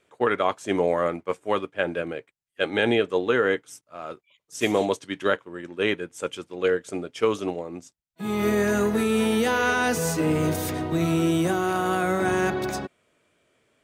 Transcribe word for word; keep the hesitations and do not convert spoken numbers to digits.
chorded oxymoron before the pandemic, yet many of the lyrics uh, seem almost to be directly related, such as the lyrics in The Chosen Ones. Here we are safe, we are wrapped.